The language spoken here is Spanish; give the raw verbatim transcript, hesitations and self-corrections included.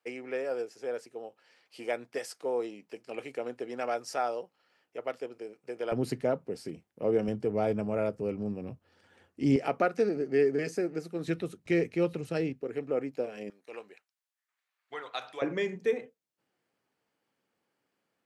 increíble, ha de ser así como gigantesco y tecnológicamente bien avanzado. Y aparte de, de, de la música, pues sí, obviamente va a enamorar a todo el mundo, ¿no? Y aparte de, de, de, ese, de esos conciertos, ¿qué, ¿qué otros hay, por ejemplo, ahorita en Colombia? Bueno, actualmente